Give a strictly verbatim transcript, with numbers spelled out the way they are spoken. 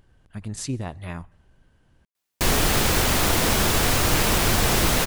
I can see that now.